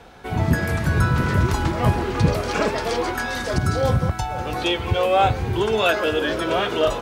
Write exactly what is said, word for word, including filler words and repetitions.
Don't even know what blue light feather is, you might blow.